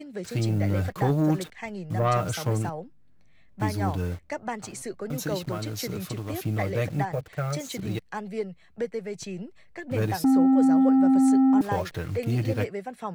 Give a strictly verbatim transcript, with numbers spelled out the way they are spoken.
Với chương trình Đại lễ Phật đản dương lịch hai nghìn năm trăm sáu mươi sáu. Ba nhỏ, các ban trị sự có nhu cầu tổ chức truyền hình trực tiếp Đại lễ Phật đản trên truyền hình An Viên, B T V chín, các nền tảng số của Giáo hội và Phật sự online, đề nghị liên hệ với văn phòng